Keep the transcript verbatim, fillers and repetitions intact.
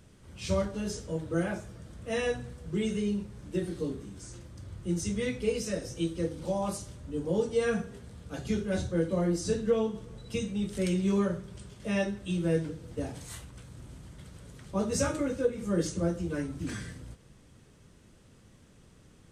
shortness of breath, and breathing difficulties. In severe cases, it can cause pneumonia, acute respiratory syndrome, kidney failure, and even death. On December thirty-first, twenty nineteen,